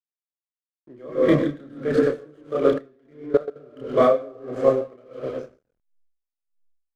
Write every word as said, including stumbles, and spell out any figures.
Jockey, du bester Fußballer, den Trinidad und Tobago hervorgebracht hat.